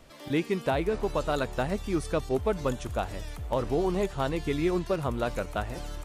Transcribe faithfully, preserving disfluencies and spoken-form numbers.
लेकिन टाइगर को पता लगता है कि उसका पोपट बन चुका है और वो उन्हें खाने के लिए उन पर हमला करता है।